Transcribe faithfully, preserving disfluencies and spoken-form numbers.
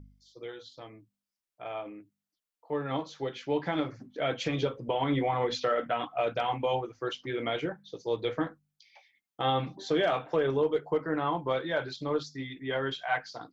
So there's some um, quarter notes, which will kind of uh, change up the bowing. You want to always start a down, a down bow with the first beat of the measure, so it's a little different. Um, so yeah, I'll play a little bit quicker now, but yeah, just notice the, the Irish accent.